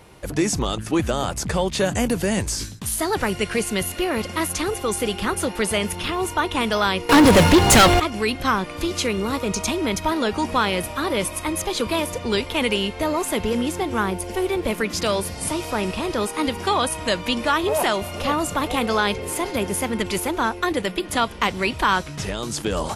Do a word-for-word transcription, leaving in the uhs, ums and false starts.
This month with arts, culture and events. Celebrate the Christmas spirit as Townsville City Council presents Carols by Candlelight under the Big Top at Reid Park, featuring live entertainment by local choirs, artists and special guest Luke Kennedy. There'll also be amusement rides, food and beverage stalls, safe flame candles and of course the big guy himself. Carols by Candlelight, Saturday the seventh of December under the Big Top at Reid Park. Townsville.